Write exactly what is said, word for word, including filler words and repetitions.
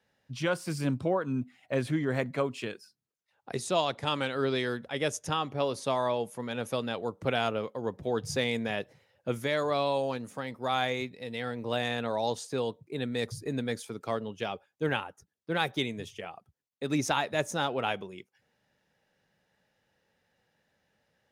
just as important as who your head coach is. I saw a comment earlier. I guess Tom Pelissaro from N F L Network put out a, a report saying that Evero and Frank Wright and Aaron Glenn are all still in a mix in the mix for the Cardinal job. They're not. They're not getting this job. At least I. That's not what I believe.